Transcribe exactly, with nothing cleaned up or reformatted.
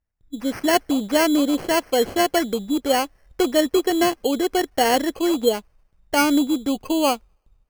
जिसलै पिज्जा मेरे शा फर्शा पर डिग्गी पेआ ते गलती कन्नै ओह्दे पर पैर रखोई गेआ तां मिगी दुख होआ।